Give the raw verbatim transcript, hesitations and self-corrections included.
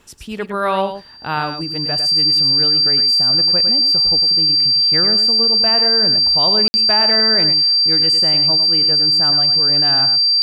Peterborough. Uh, we've invested in some really great sound equipment, so hopefully you can hear us a little better and the quality's better. And we were just saying, hopefully it doesn't sound like we're in a